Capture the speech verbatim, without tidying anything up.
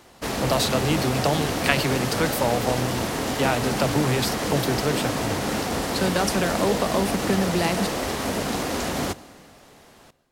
Want als ze dat niet doen, dan krijg je weer die terugval van... ja, de taboe heerst, komt weer terug, zeg maar. Zodat we er open over kunnen blijven.